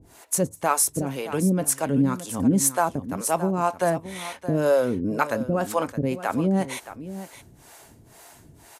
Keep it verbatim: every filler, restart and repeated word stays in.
cesta z Prahy do Německa, do nějakého města, tak tam zavoláte na ten telefon, který tam je.